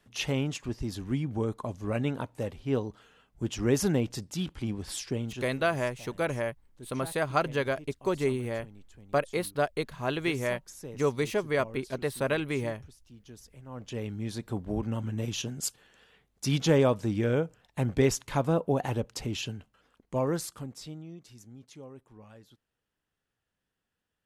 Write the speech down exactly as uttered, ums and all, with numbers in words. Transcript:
changed with his rework of Running Up That Hill, which resonated deeply with strangers. ਕਹਿੰਦਾ ਹੈ ਸ਼ੁਕਰ ਹੈ ਸਮੱਸਿਆ ਹਰ ਜਗ੍ਹਾ ਇੱਕੋ ਜਿਹੀ ਹੈ, ਪਰ ਇਸ ਦਾ ਇੱਕ ਹੱਲ ਵੀ ਹੈ ਜੋ ਵਿਸ਼ਵ ਵਿਆਪੀ ਅਤੇ ਸਰਲ ਵੀ ਹੈ। N R J Music Award nominations: D J of the Year and Best Cover or Adaptation. Boris continued his meteoric rise.